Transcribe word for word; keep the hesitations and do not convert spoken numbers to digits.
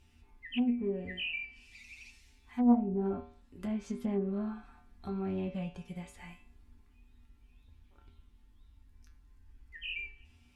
まずハワイの大自然を思い描いてください。